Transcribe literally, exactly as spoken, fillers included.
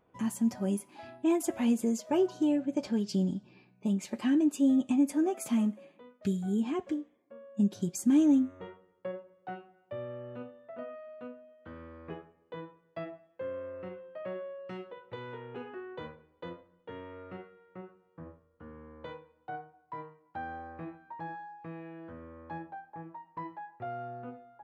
awesome toys and surprises right here with the Toy Genie. Thanks for commenting, and until next time, be happy and keep smiling.